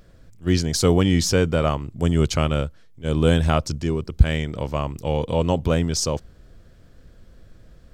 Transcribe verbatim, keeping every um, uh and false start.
reasoning. So when you said that um when you were trying to you know learn how to deal with the pain of um or or not blame yourself,